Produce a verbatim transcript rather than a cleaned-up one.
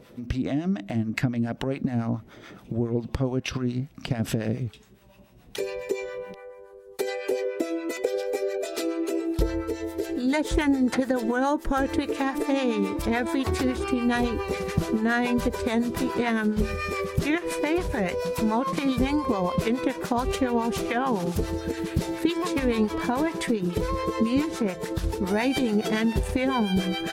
p m and coming up right now, World Poetry Cafe. Listen to the World Poetry Cafe every Tuesday night, nine to ten p.m. Your favorite multilingual intercultural show featuring poetry, music, writing, and film